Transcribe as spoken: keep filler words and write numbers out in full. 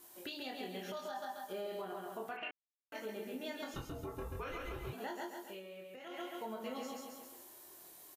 piña tiene rosas, eh, bueno, compartir tiene pimientos, eh, pero como tenemos